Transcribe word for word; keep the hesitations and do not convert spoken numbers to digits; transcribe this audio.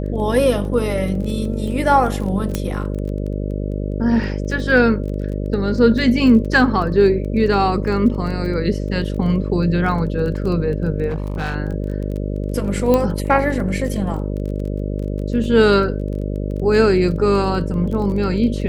我也会，你你遇到了什么问题啊？哎，就是怎么说，最近正好就遇到跟朋友有一些冲突，就让我觉得特别特别烦。怎么说？发生什么事情了？就是我有一个怎么说，我们有一群